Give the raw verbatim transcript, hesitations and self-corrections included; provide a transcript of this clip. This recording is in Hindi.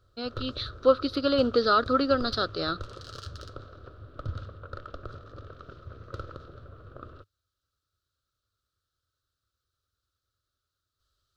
है कि वो किसी के लिए इंतज़ार थोड़ी करना चाहते हैं।